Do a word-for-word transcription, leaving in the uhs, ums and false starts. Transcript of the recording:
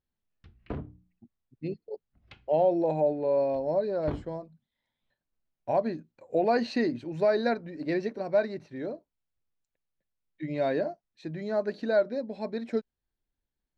Ne? Allah Allah var ya şu an. Abi olay şey işte uzaylılar dü- gelecekten haber getiriyor dünyaya. İşte dünyadakiler de bu haberi